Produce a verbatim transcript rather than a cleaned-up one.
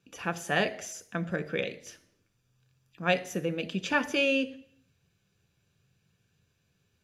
to have sex and procreate, right? So they make you chatty,